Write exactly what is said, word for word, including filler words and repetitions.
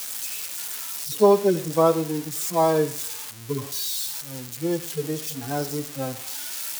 This book is divided into five books. A Jewish tradition has it that